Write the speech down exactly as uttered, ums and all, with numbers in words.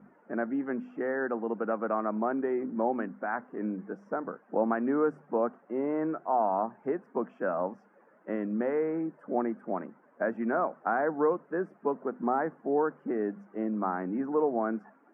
And I've even shared a little bit of it on a Monday Moment back in December. Well, my newest book, In Awe, hits bookshelves in May twenty twenty. As you know, I wrote this book with my four kids in mind. These little ones